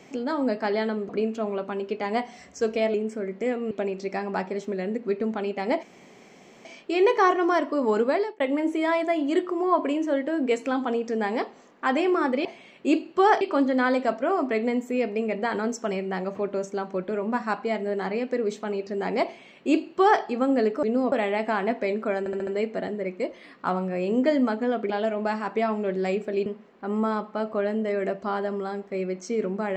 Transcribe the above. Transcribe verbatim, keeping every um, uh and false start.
தான் அவங்க கல்யாணம் அப்படின்றவங்கள பண்ணிக்கிட்டாங்க. ஸோ கேரளின்னு சொல்லிட்டு பண்ணிட்டு இருக்காங்க. பாக்கியலட்சுமிலேருந்து விட்டும் பண்ணிட்டாங்க. என்ன காரணமாக இருக்கும், ஒருவேளை ப்ரெக்னென்சியாக தான் இருக்குமோ அப்படின்னு சொல்லிட்டு கெஸ்ட்லாம் பண்ணிட்டு இருந்தாங்க. அதே மாதிரி இப்போ கொஞ்சம் நாளைக்கு அப்புறம் ப்ரெக்னென்சி அப்படிங்கிறத அனௌன்ஸ் பண்ணியிருந்தாங்க. ஃபோட்டோஸ்லாம் போட்டு ரொம்ப ஹாப்பியாக இருந்தது. நிறைய பேர் விஷ் பண்ணிட்டு இருந்தாங்க. இப்போ இவங்களுக்கு இன்னும் ஒரு அழகான பெண் குழந்தை பிறந்திருக்கு. அவங்க எங்கள் மகள் அப்படினால ரொம்ப ஹாப்பியாக அவங்களோட லைஃப் அம்மா அப்பா குழந்தையோட பாதம்லாம் கை வச்சு ரொம்ப